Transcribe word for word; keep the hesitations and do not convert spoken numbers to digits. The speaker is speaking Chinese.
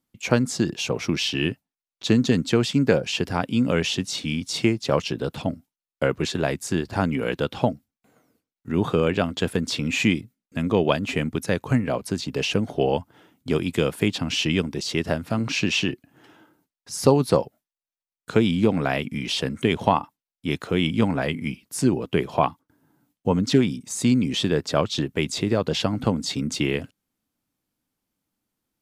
穿刺手术时，真正揪心的是他婴儿时期切脚趾的痛，而不是来自他女儿的痛。如何让这份情绪能够完全不再困扰自己的生活，有一个非常实用的协谈方式是 Sozo， 可以用来与神对话，也可以用来与自我对话。我们就以 C 女士的脚趾被切掉的伤痛情节